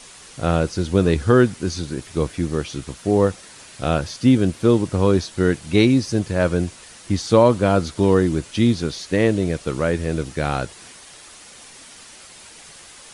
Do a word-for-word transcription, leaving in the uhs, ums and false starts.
Uh, it says, when they heard, this is if you go a few verses before, uh, Stephen, filled with the Holy Spirit, gazed into heaven. He saw God's glory with Jesus standing at the right hand of God.